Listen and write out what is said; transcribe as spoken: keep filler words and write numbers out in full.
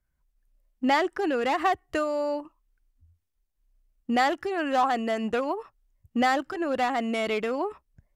ನಾಲ್ಕು ನೂರ ಹತ್ತು, ನಾಲ್ಕು ನೂರ ಹನ್ನೊಂದು, ನಾಲ್ಕು ನೂರ ಹನ್ನೆರಡು,